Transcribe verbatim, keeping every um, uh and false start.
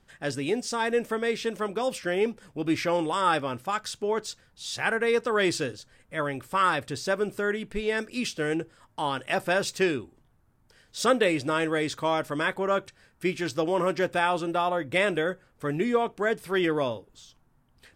as the inside information from Gulfstream will be shown live on Fox Sports Saturday at the races, airing five to seven thirty p.m. Eastern on F S two. Sunday's nine-race card from Aqueduct features the one hundred thousand dollars Gander for New York-bred three-year-olds.